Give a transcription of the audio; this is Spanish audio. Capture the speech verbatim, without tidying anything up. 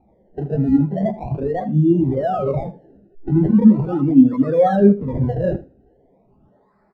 Cuando me entré a la carrera, mi idea era, yo siempre me acuerdo lo mismo, primero hay, pero primero